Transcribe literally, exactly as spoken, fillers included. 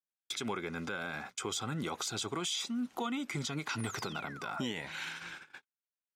지 모르겠는데 조선은 역사적으로 신권이 굉장히 강력했던 나라입니다. 예.